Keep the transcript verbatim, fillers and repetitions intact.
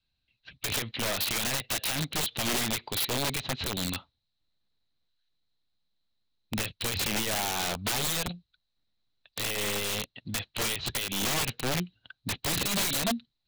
Por ejemplo, si ganan esta Champions, también hay discusión de que está en segunda. Después iría Bayern, eh, después el Liverpool, después el Milan,